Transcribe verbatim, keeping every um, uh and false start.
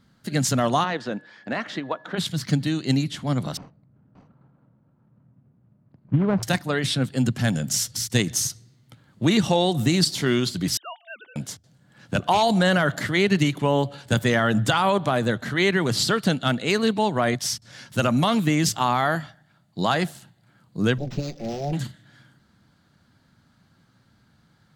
significance in our lives and, and actually what Christmas can do in each one of us. The U S Declaration of Independence states, "We hold these truths to be self-evident, that all men are created equal, that they are endowed by their Creator with certain unalienable rights, that among these are life, liberty, and